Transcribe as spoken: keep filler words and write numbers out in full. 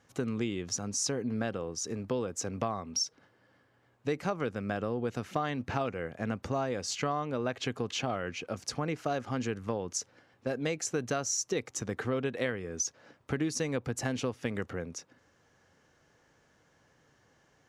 often leaves on certain metals in bullets and bombs. They cover the metal with a fine powder and apply a strong electrical charge of twenty-five hundred volts that makes the dust stick to the corroded areas, producing a potential fingerprint.